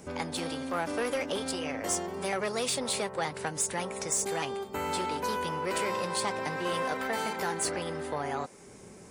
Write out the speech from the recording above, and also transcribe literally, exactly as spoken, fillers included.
and Judy for a further eight years. Their relationship went from strength to strength, Judy keeping Richard in check and being a perfect on-screen foil.